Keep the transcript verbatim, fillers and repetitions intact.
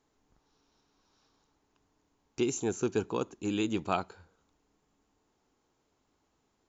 песня супер кот и леди баг